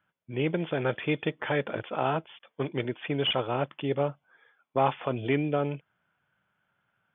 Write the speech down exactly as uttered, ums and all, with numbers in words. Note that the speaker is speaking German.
Neben seiner Tätigkeit als Arzt und medizinischer Ratgeber war von Lindern